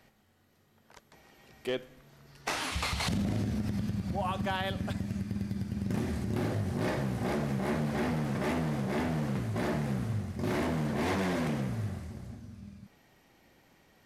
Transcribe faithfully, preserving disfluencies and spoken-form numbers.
Geht. Boah, geil.